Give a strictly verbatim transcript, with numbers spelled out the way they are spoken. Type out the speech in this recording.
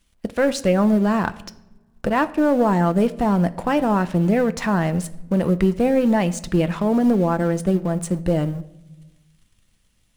At first they only laughed, but after a while they found that quite often there were times when it would be very nice to be at home in the water as they once had been.